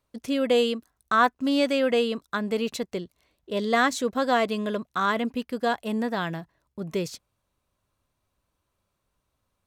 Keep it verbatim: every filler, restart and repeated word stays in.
സമൃദ്ധിയുടെയും ആത്മീയതയുടെയും അന്തരീക്ഷത്തിൽ എല്ലാ ശുഭകാര്യങ്ങളും ആരംഭിക്കുക എന്നതാണ് ഉദ്ദേശം.